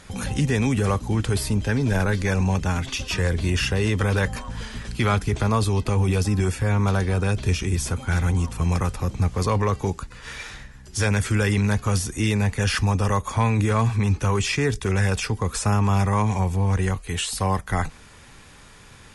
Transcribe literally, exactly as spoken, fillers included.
Idén úgy alakult, hogy szinte minden reggel madárcsicsergésre ébredek. Kiváltképpen azóta, hogy az idő felmelegedett, és éjszakára nyitva maradhatnak az ablakok. Zenefüleimnek az énekes madarak hangja, mint ahogy sértő lehet sokak számára a varjak és szarkák.